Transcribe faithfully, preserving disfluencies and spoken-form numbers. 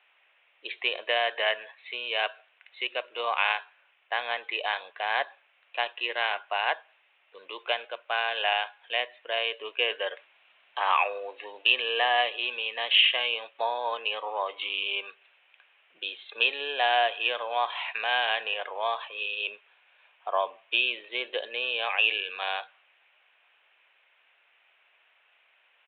Isti'dadan, siap. Sikap doa, tangan diangkat, kaki rapat, tundukkan kepala. Let's pray together. A'udzu billahi minasyaitonir rajim. Bismillahirrahmanirrahim. Rabbi zidni ilma.